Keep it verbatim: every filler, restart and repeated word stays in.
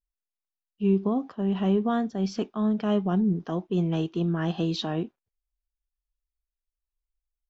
如果佢喺灣仔適安街搵唔到便利店買汽水